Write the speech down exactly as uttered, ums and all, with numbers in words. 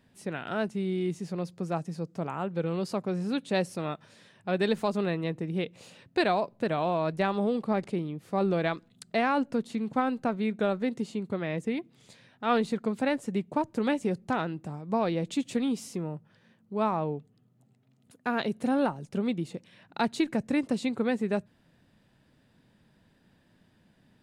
si sono sposati sotto l'albero, non lo so cosa sia successo, ma a vedere le foto non è niente di che. Però, però diamo comunque qualche info. Allora, è alto cinquanta virgola venticinque metri, ha una circonferenza di quattro virgola ottanta metri, boia, è ciccionissimo, wow. Ah, e tra l'altro mi dice ha circa trentacinque metri da